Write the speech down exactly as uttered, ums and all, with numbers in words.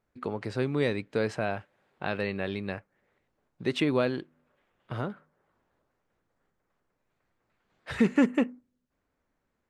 Como que soy muy adicto a esa adrenalina. De hecho, igual, ajá.